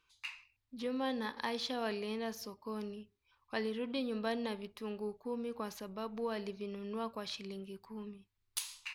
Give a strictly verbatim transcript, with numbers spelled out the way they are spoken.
Juma na Aisha walienda sokoni. Walirudi nyumbani na vitunguu kumi kwa sababu walivinunua kwa shilingi kumi.